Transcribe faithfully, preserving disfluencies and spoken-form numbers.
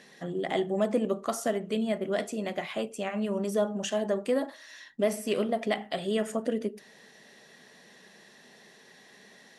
الالبومات اللي بتكسر الدنيا دلوقتي نجاحات يعني ونسب مشاهدة وكده. بس يقولك لا، هي فترة